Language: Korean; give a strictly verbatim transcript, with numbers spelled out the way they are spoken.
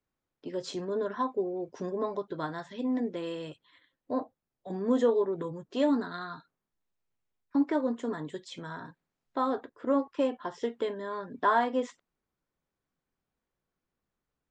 네가 질문을 하고 궁금한 것도 많아서 했는데, 어, 업무적으로 너무 뛰어나. 성격은 좀 안 좋지만. 나 그렇게 봤을 때면 나에게